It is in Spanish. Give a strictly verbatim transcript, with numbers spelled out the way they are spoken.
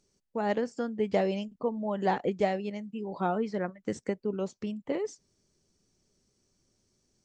Cuadros donde ya vienen como la, ya vienen dibujados y solamente es que tú los pintes.